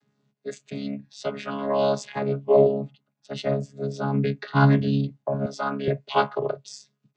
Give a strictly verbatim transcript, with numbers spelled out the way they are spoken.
Distinct subgenres have evolved, such as the zombie comedy or the zombie apocalypse.